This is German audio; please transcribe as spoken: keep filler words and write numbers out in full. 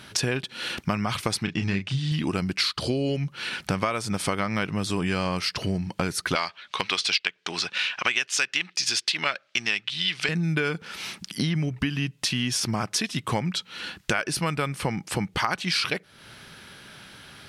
erzählt, man macht was mit Energie oder mit Strom, dann war das in der Vergangenheit immer so, ja, Strom, alles klar, kommt aus der Steckdose. Aber jetzt, seitdem dieses Thema Energiewende, E-Mobility, Smart City kommt, da ist man dann vom, vom Partyschreck